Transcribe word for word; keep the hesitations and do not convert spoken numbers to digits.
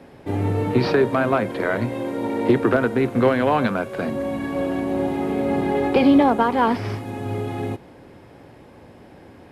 He saved my life, Terry. He prevented me from going along in that thing. Did he know about us?